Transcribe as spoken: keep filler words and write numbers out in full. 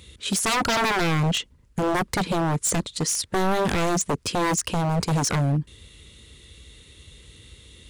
She sank on the lounge and looked at him with such despairing eyes that tears came into his own.